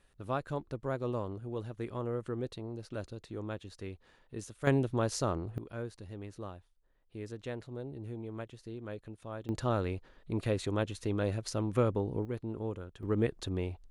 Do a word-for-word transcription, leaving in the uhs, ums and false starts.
The Vicomte de Bragelonne, who will have the honour of remitting this letter to your Majesty, is the friend of my son, who owes to him his life. He is a gentleman in whom your Majesty may confide entirely, in case your Majesty may have some verbal or written order to remit to me.